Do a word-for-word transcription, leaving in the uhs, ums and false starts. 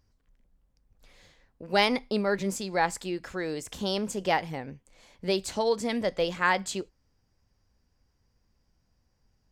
When emergency rescue crews came to get him, they told him that they had to